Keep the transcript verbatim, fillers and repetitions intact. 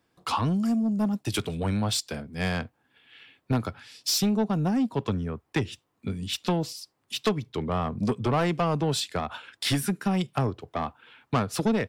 考えもんだなってちょっと思いましたよね。なんか信号がないことによって人、人々がド、ドライバー同士が気遣い合うとか、まあそこで